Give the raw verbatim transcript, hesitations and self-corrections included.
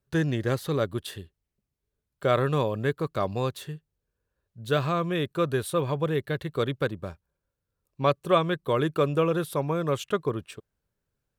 ମୋତେ ନିରାଶ ଲାଗୁଛି, କାରଣ ଅନେକ କାମ ଅଛି ଯାହା ଆମେ ଏକ ଦେଶ ଭାବରେ ଏକାଠି କରିପାରିବା, ମାତ୍ର ଆମେ କଳିକନ୍ଦଳରେ ସମୟ ନଷ୍ଟ କରୁଛୁ।